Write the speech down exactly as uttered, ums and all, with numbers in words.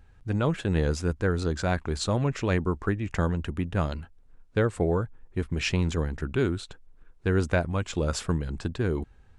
The notion is that there is exactly so much labor predetermined to be done. Therefore, if machines are introduced, there is that much less for men to do.